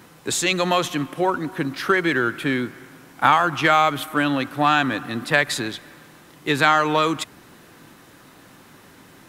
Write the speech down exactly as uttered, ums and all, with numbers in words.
The single most important contributor to our jobs-friendly climate in Texas is our low